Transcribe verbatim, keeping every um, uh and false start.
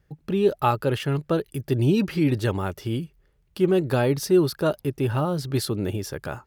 लोकप्रिय आकर्षण पर इतनी भीड़ जमा थी कि मैं गाइड से उसका इतिहास भी सुन नहीं सका।